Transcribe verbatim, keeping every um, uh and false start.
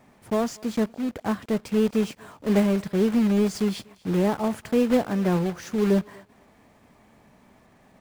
forstlicher Gutachter tätig und erhält regelmäßig Lehraufträge an der Hochschule